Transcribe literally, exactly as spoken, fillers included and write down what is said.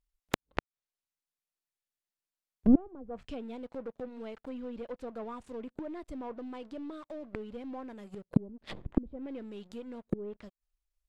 Bomas of Kenya ni kundu kumwe kuihuire utonga wa bururi kuona ati maundu maingi ma unduire monanagio kuo. Micemanio mingi no kuika